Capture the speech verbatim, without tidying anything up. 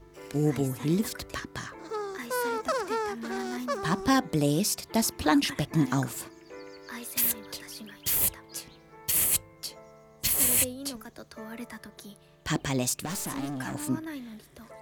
Bobo hilft Papa. Papa bläst das Planschbecken auf. Pft, pft, pft, pft. Papa lässt Wasser einlaufen.